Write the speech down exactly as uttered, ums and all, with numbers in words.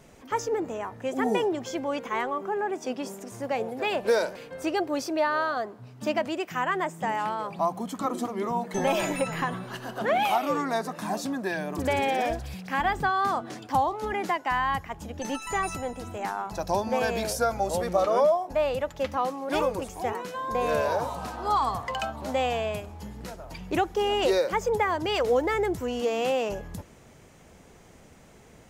하시면 돼요. 그래서 삼백육십오 일 다양한 컬러를 즐기실 수가 있는데 네. 지금 보시면 제가 미리 갈아놨어요. 아, 고춧가루처럼 이렇게? 네, 갈아. 가루를 내서 가시면 돼요, 여러분. 네, 갈아서 더운 물에다가 같이 이렇게 믹스하시면 되세요. 자, 더운 물에 네. 믹스한 모습이 어, 바로? 네, 이렇게 더운 물에 믹스한. 네. 예. 우와. 네. 이렇게 예. 하신 다음에 원하는 부위에